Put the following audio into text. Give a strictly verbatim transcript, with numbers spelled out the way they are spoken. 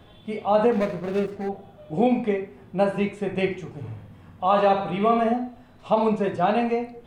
कि आधे मध्य प्रदेश को घूम के नज़दीक से देख चुके हैं। आज आप रीवा में हैं, हम उनसे जानेंगे